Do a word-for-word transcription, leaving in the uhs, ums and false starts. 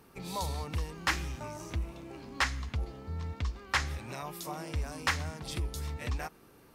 morning easy, and I'll find you, and I